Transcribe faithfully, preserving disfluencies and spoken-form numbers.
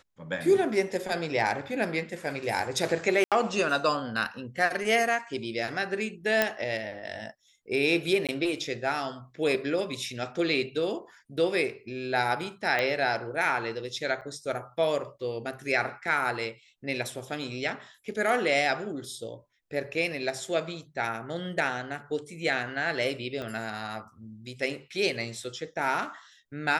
Va Più bene? l'ambiente familiare, più l'ambiente familiare, cioè perché lei oggi è una donna in carriera che vive a Madrid eh, e viene invece da un pueblo vicino a Toledo dove la vita era rurale, dove c'era questo rapporto matriarcale nella sua famiglia che però le è avulso perché nella sua vita mondana, quotidiana, lei vive una vita in- piena in società ma